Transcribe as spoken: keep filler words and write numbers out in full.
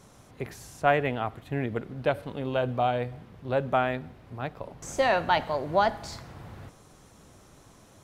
exciting opportunity, but definitely led by, led by Michael. So, Michael, what